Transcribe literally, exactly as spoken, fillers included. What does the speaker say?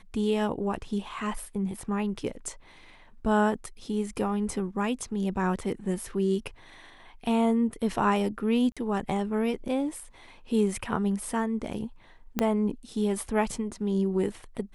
idea what he has in his mind yet, but he's going to write me about it this week. And if I agree to whatever it is, he is coming Sunday. Then he has threatened me with a